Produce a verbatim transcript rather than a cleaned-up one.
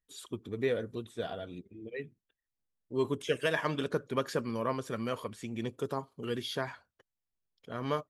بس كنت ببيع ايربودز على الاونلاين، وكنت شغال الحمد لله، كنت بكسب من وراها مثلا مية وخمسين جنيه القطعه غير الشحن، فاهمه؟